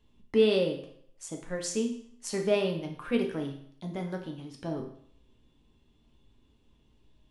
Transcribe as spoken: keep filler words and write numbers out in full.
"Big," said Percy, surveying them critically and then looking at his boat.